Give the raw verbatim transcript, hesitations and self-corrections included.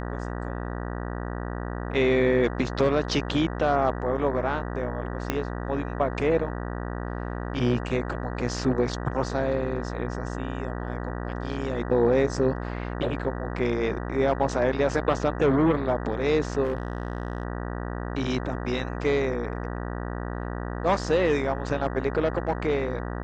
Cosas como eh, pistola chiquita, pueblo grande o algo así, es como de un vaquero y que como que su esposa es, es así, ama de compañía y todo eso, y como que, digamos, a él le hacen bastante burla por eso, y también que, no sé, digamos, en la película como que